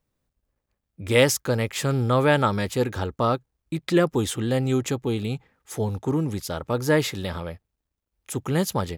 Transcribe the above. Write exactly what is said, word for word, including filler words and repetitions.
Gas connection नव्या नाम्याचेर घालपाक इतल्या पयसुल्ल्यान येवच्या पयलीं फोन करून विचारपाक जाय आशिल्लें हावें. चुकलेंच म्हाजें.